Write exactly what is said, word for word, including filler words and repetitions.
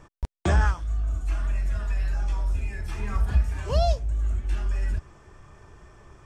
Now. Woo!